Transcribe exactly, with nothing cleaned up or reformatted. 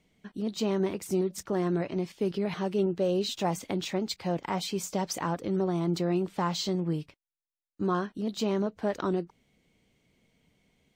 Yajama exudes glamour in a figure-hugging beige dress and trench coat as she steps out in Milan during Fashion Week. Ma Yajama put on a